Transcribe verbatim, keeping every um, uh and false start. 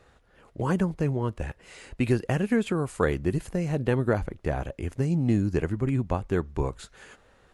Why don't they want that? Because editors are afraid that if they had demographic data, if they knew that everybody who bought their books